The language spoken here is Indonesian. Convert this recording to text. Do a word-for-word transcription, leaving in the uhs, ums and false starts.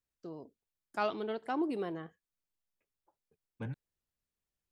Tuh. Kalau menurut kamu gimana? Bener.